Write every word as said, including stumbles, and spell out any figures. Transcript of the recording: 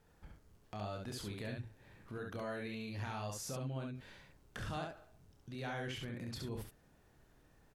uh, this weekend regarding how someone cut The Irishman into a